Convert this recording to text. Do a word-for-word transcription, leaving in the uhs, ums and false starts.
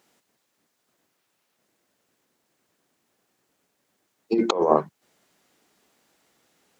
أكيد طبعًا.